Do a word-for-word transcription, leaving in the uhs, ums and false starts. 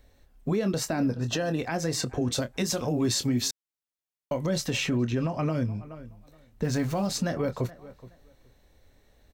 We understand that the journey as a supporter isn't always smooth, but rest assured you're not alone. There's a vast network of